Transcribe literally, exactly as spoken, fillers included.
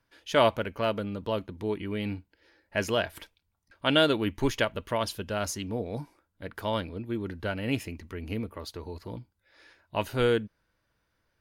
show up at a club and the bloke that brought you in has left. I know that we pushed up the price for Darcy Moore at Collingwood. We would have done anything to bring him across to Hawthorn. I've heard